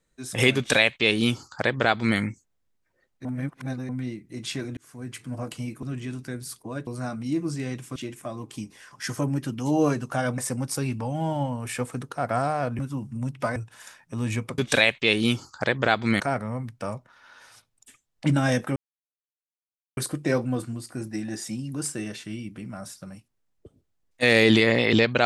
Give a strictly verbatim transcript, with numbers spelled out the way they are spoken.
Rei do Interessante. trap aí, o cara é brabo mesmo. Eu lembro que né, ele, ele chegou- ele foi tipo no Rock in Rio no dia do Travis Scott, com os amigos, e aí ele, foi, ele falou que o show foi muito doido, o cara vai ser muito sangue bom, o show foi do caralho, muito, muito pai, elogiou pra Do trap aí, o cara é brabo mesmo. caramba e tal. E na época eu escutei algumas músicas dele assim e gostei, achei bem massa também. É, ele é, ele é brabo.